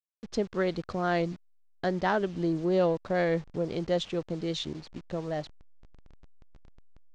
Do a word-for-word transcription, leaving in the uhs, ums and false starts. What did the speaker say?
A temporary decline undoubtedly will occur when industrial conditions become less